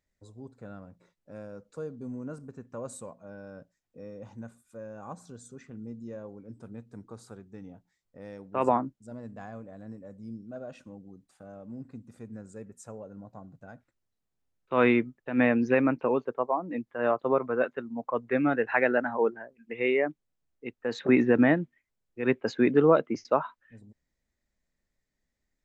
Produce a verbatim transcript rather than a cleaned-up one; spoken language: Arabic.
مظبوط كلامك. آه، طيب بمناسبة التوسع، آه، آه، احنا في عصر السوشيال ميديا والإنترنت مكسر الدنيا. آه، طبعا. وزمن الدعاية والإعلان القديم ما بقاش موجود، فممكن تفيدنا ازاي بتسوق للمطعم بتاعك؟ طيب تمام، زي ما انت قلت طبعا انت يعتبر بدأت المقدمة للحاجة اللي انا هقولها، اللي هي التسويق زمان غير التسويق دلوقتي، صح؟ مظبوط.